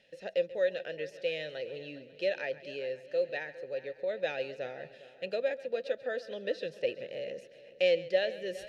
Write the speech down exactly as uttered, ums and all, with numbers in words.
It's important to understand, like, when you get ideas, go back to what your core values are and go back to what your personal mission statement is. And does this